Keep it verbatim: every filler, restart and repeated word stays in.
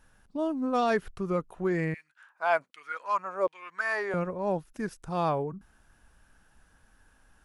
Long life to the Queen and to the honorable mayor of this town.